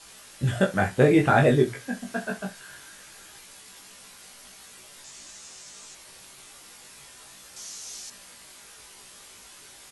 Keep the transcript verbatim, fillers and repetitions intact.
محتاج يتعالج.